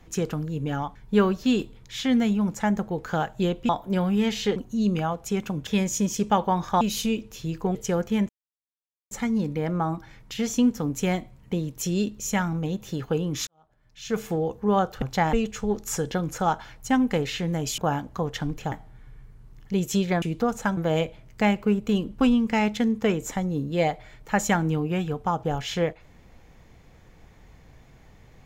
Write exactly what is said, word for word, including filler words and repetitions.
接种疫苗。有意室内用餐的顾客也必须纽约市疫苗接种片信息曝光后，必须提供。酒店餐饮联盟执行总监李吉向媒体回应说，市府若挑战推出此政策，将给室内馆构成挑战。李吉认为许多参为该规定不应该针对餐饮业。他向纽约邮报表示，